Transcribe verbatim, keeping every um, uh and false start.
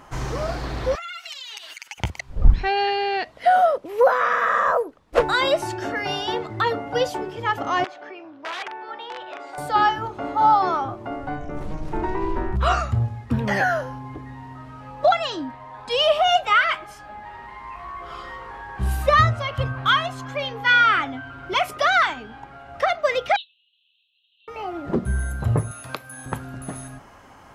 Wow! Ice cream! I wish we could have ice cream, right, Bonnie? It's so hot. Bonnie, do you hear that? Sounds like an ice cream van. Let's go. Come, Bonnie, come.